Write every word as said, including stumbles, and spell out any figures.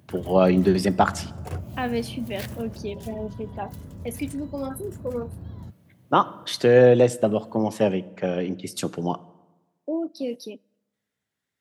pour euh, une deuxième partie. Ah mais super, ok, ben, on fait ça. Est-ce que tu veux commencer ou je commence? Non, je te laisse d'abord commencer avec euh, une question pour moi. Ok, ok.